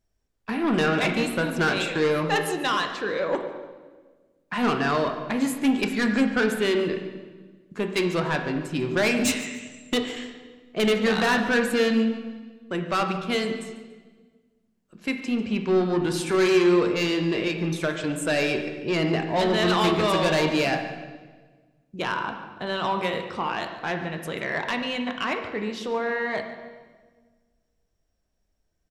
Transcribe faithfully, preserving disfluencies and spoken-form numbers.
I don't know. I guess that's not true. That's not true. I don't know. I just think if you're a good person, good things will happen to you, right? And if you're yeah. a bad person, like Bobby Kent, fifteen people will destroy you in a construction site, and all and of them I'll think go, it's a good idea. Yeah, and then I'll get caught five minutes later. I mean, I'm pretty sure